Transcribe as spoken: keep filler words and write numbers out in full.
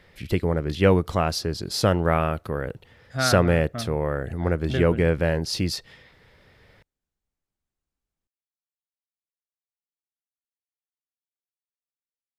if you've taken one of his yoga classes at Sun Rock or at huh, Summit huh. or in one of his Literally. yoga events, he's